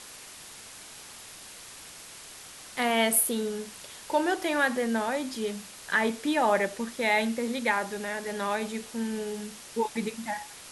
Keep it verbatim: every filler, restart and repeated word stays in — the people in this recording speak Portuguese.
É, sim. Como eu tenho adenoide, aí piora, porque é interligado, né? Adenoide com o ouvido interno.